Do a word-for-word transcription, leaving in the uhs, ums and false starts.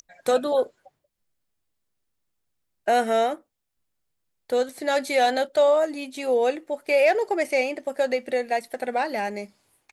Todo, aham, todo final de ano eu tô ali de olho, porque eu não comecei ainda porque eu dei prioridade para trabalhar, né?